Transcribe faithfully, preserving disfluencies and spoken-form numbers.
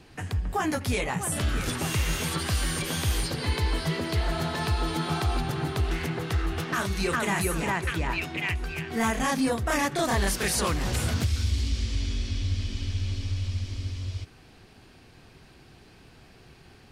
Cuando quieras. Cuando quieras. Audiocracia. Audiocracia. Audiocracia. La radio para todas las personas.